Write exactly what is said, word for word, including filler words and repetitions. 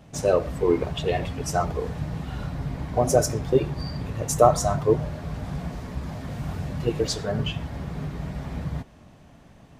cell before we've actually entered a sample. Once that's complete, we can hit start sample, take our syringe,